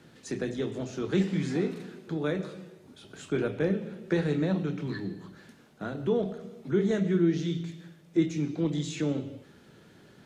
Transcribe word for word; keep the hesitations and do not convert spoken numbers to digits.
c'est-à-dire vont se récuser pour être ce que j'appelle père et mère de toujours. Hein, donc, le lien biologique est une condition